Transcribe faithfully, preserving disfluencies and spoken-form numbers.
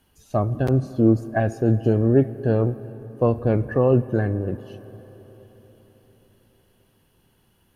Sometimes used as a generic term for controlled language.